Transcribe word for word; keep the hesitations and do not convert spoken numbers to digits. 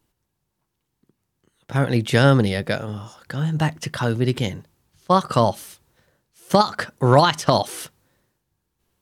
Apparently Germany are go oh, going back to COVID again. Fuck off. Fuck right off.